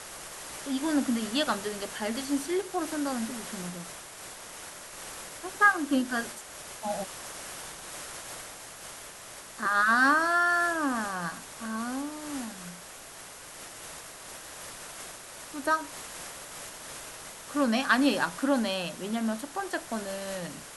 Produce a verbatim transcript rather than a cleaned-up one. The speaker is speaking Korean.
이거는 근데 이해가 안 되는 게 발 대신 슬리퍼를 산다는 게 무슨 말이야? 항상 그러니까 어, 어. 아, 아, 후자? 그러네. 아니, 아, 그러네. 왜냐면 첫 번째 거는